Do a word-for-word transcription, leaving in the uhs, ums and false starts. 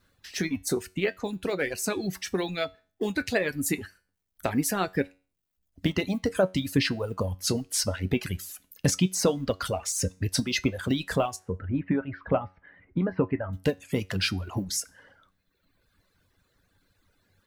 Die Schweiz auf diese Kontroverse aufgesprungen und erklären sich. Dani Sager. Bei der integrativen Schule geht es um zwei Begriffe. Es gibt Sonderklassen, wie zum Beispiel eine Kleinklasse oder Einführungsklasse im sogenannten Regelschulhaus.